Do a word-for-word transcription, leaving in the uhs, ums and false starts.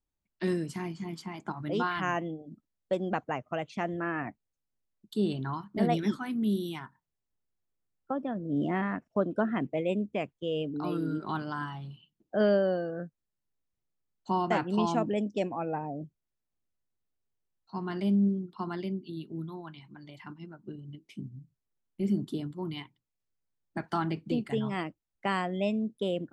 เออใช่ใช่ใช่ต่อเป็นได้บ้านทันเป็นแบบหลายคอลเลกชันมากเก๋เนาะเดี๋ยวนี้ไม่นั่นแหละอีกค่อยมีอ่ะก็เดี๋ยวนี้อะคนก็หันไปเล่นแจกเกมเอในอออนไลน์เออพอแต่นี่แบบพอไม่ชอบเล่นเกมออนไลน์พอมาเล่นพอมาเล่นอีอูโนเนี่ยมันเลยทำให้แบบเออนึกถึงนึกถึงเกมพวกเนี้ยแบบตอนเด็จกๆอะเนาะริงๆอ่ะการเล่นเกม